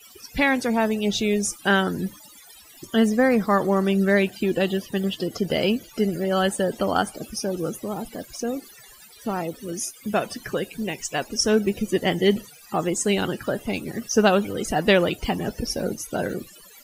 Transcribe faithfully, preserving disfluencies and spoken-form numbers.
his parents are having issues. Um, it's very heartwarming, very cute. I just finished it today. Didn't realize that the last episode was the last episode. So I was about to click next episode because it ended, obviously, on a cliffhanger. So that was really sad. There are like ten episodes that are